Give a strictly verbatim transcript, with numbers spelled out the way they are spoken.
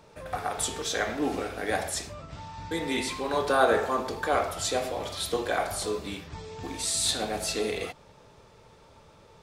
al Super Saiyan Blue, ragazzi. Quindi si può notare quanto cazzo sia forte sto cazzo di Whis, ragazzi. È